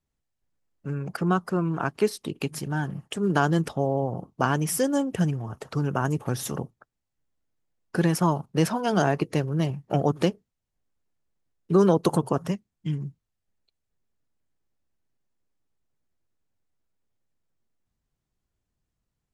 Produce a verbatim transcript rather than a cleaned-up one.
음, 그만큼 아낄 수도 있겠지만, 좀 나는 더 많이 쓰는 편인 것 같아. 돈을 많이 벌수록. 그래서 내 성향을 알기 때문에, 어, 어때? 너는 어떡할 것 같아? 음,